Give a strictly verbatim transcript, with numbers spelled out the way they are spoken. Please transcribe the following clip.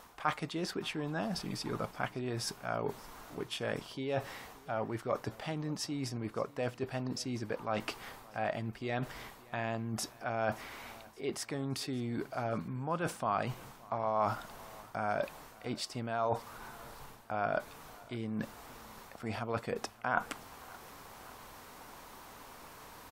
packages which are in there. So you see all the packages uh, which are here. Uh, we've got dependencies and we've got dev dependencies, a bit like uh, N P M, and uh, it's going to uh, modify our uh, H T M L uh, in, if we have a look at app